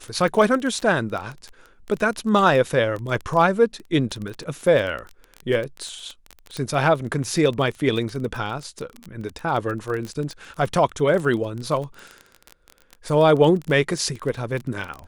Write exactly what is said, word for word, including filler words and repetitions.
office. I quite understand that. But that's my affair, my private, intimate affair. Yet, since I haven't concealed my feelings in the past, in the tavern, for instance, I've talked to everyone, so... So I won't make a secret of it now.